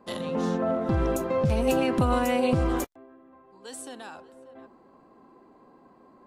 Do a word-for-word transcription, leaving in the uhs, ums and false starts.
Hey boy, listen up.